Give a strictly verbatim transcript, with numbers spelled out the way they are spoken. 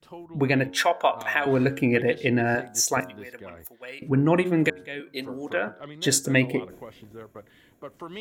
we're going to chop up how we're looking at it in a slightly weird and wonderful way. We're not even going to go in order just to make it. But for me,